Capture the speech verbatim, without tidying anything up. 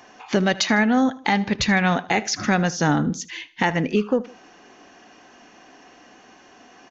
The maternal and paternal X chromosomes have an equal